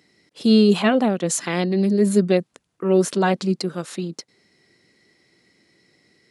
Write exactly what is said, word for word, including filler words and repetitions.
He held out his hand, and Elizabeth rose lightly to her feet.